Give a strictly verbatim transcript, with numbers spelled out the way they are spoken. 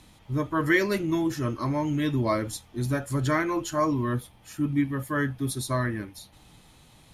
The prevailing notion among midwives is that vaginal childbirth should be preferred to cesareans.